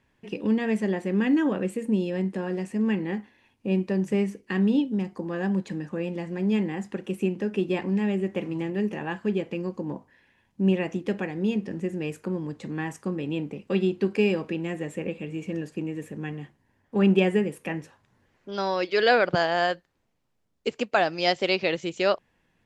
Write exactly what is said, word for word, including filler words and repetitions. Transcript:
que una vez a la semana o a veces ni iba en toda la semana. Entonces, a mí me acomoda mucho mejor en las mañanas porque siento que ya una vez de terminando el trabajo ya tengo como mi ratito para mí, entonces me es como mucho más conveniente. Oye, ¿y tú qué opinas de hacer ejercicio en los fines de semana o en días de descanso? No, yo la verdad es que para mí hacer ejercicio